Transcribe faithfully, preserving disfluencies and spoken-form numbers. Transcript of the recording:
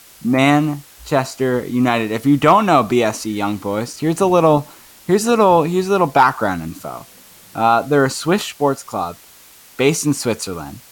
Manchester United. If you don't know B S C Young Boys, here's a little, here's a little, here's a little background info. Uh, they're a Swiss sports club based in Switzerland.